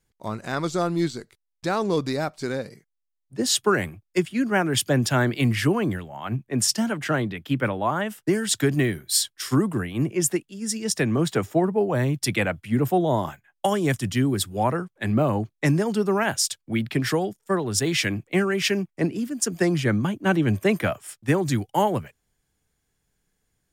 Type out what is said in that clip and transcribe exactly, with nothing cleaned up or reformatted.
on Amazon Music. Download the app today. This spring, if you'd rather spend time enjoying your lawn instead of trying to keep it alive, there's good news. TruGreen is the easiest and most affordable way to get a beautiful lawn. All you have to do is water and mow, and they'll do the rest. Weed control, fertilization, aeration, and even some things you might not even think of. They'll do all of it.